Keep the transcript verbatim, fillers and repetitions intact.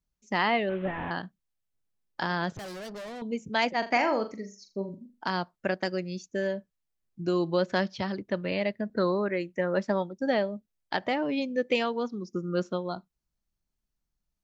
Cyrus, a, a Selena Gomez, mas até outros, tipo, a protagonista do Boa Sorte Charlie também era cantora, então eu gostava muito dela. Até hoje ainda tem algumas músicas no meu celular.